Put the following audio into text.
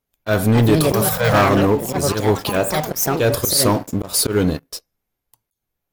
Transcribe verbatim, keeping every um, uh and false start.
Avenue des Trois Frères Arnaud, zéro quatre, quatre cents Barcelonnette